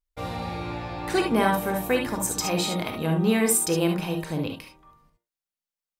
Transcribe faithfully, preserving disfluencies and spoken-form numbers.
Click now for a free consultation at your nearest D M K clinic.